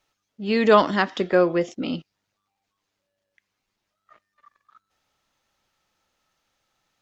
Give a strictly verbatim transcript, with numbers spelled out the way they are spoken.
You don't have to go with me.